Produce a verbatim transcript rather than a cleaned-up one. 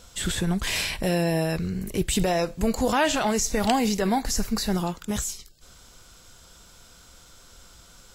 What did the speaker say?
sous ce nom. Euh, et puis bah, bon courage en espérant évidemment que ça fonctionnera. Merci.